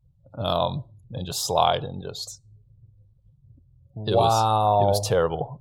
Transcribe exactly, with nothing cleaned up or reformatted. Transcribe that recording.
um, and just slide and just. It wow! Was, it was terrible.